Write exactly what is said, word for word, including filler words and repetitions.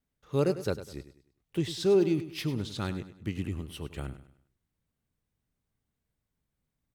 حٲرتھ زد زِ تُہۍ سٲری چھِو نہٕ سانہِ بجلی ہُند سونچان۔